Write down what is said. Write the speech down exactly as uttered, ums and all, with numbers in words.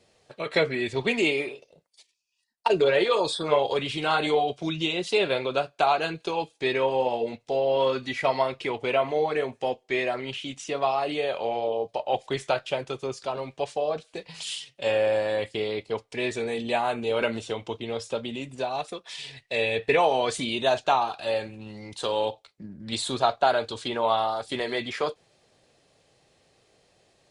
Ho capito. Quindi, allora, io sono originario pugliese, vengo da Taranto, però un po', diciamo, anche o per amore, un po' per amicizie varie, ho, ho questo accento toscano un po' forte, eh, che, che ho preso negli anni e ora mi si è un pochino stabilizzato. Eh, però sì, in realtà, ehm, so, vissuto a Taranto fino a- fino ai miei diciotto